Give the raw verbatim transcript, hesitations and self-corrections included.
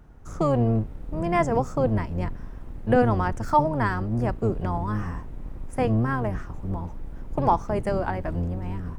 คืนไม่แน่ใจว่าคืนไหนเนี่ยเดินออกมาจะเข้าห้องน้ำเหยียบอึน้องอะค่ะเซ็งมากเลยค่ะคุณหมอคุณหมอเคยเจออะไรแบบนี้ไหมอะคะ